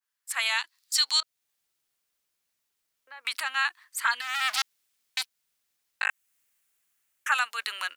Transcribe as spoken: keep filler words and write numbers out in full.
Saya जोबोद बिथाङा सानो खालामबोदोंमोन।